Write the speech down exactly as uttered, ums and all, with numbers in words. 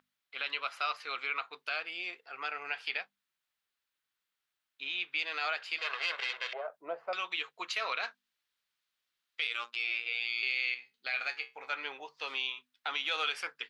el año pasado se volvieron a juntar y armaron una gira. Y vienen ahora a Chile en noviembre. En realidad no es algo que yo escuche ahora, pero que la verdad que es por darme un gusto a mi, a mi yo adolescente.